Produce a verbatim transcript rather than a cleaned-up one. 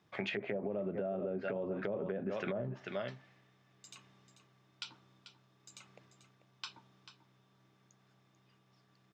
and check out what other data those guys have got about this domain. This domain.